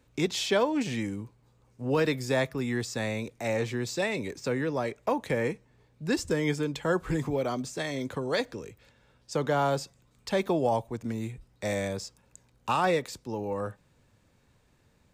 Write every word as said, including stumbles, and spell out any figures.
it shows you what exactly you're saying as you're saying it. So you're like, okay, this thing is interpreting what I'm saying correctly. So guys, take a walk with me as I explore